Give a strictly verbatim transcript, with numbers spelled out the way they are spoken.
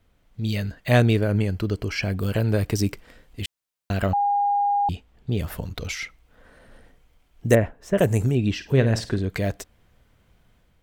milyen elmével, milyen tudatossággal rendelkezik, és ára mi a fontos. De szeretnék mégis olyan eszközöket